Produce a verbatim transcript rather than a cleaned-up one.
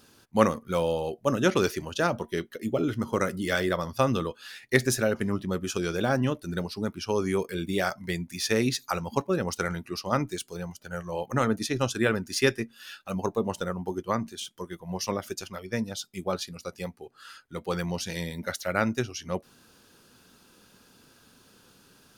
Bueno, lo, bueno, ya os lo decimos ya, porque igual es mejor ya ir avanzándolo. Este será el penúltimo episodio del año, tendremos un episodio el día veintiséis, a lo mejor podríamos tenerlo incluso antes, podríamos tenerlo, bueno, el veintiséis no, sería el veintisiete, a lo mejor podemos tenerlo un poquito antes, porque como son las fechas navideñas, igual si nos da tiempo lo podemos encastrar antes, o si no...